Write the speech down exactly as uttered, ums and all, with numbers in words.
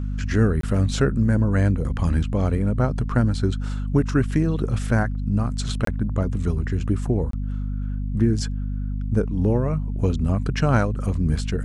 The jury found certain memoranda upon his body and about the premises which revealed a fact not suspected by the villagers before, viz., that Laura was not the child of Mister